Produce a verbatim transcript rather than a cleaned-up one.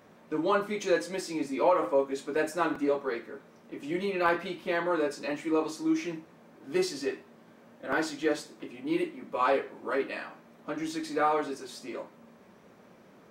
The one feature that's missing is the autofocus, but that's not a deal breaker. If you need an I P camera that's an entry-level solution, this is it. And I suggest if you need it, you buy it right now. one hundred sixty dollars is a steal.